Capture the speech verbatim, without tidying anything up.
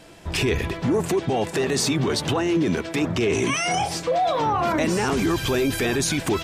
Kid, your football fantasy was playing in the big game. And now you're playing fantasy football